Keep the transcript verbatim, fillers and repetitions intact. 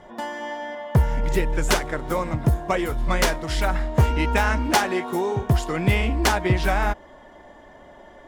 Где-то за кордоном поет моя душа, и так далеко, что не набежать.